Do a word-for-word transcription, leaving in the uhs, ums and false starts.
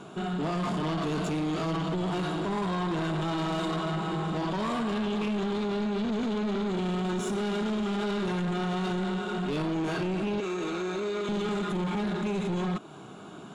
وأخرجت الأرض أثقالها وقال الإنسان ما لها يومئذ تحدث